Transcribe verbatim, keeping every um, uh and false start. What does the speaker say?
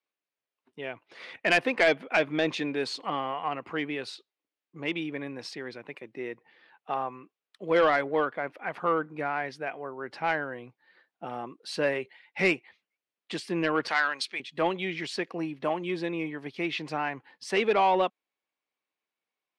Yeah, and I think I've I've mentioned this uh, on a previous, maybe even in this series. I think I did. Um, where I work, I've I've heard guys that were retiring um, say, "Hey, just in their retiring speech, don't use your sick leave, don't use any of your vacation time, save it all up."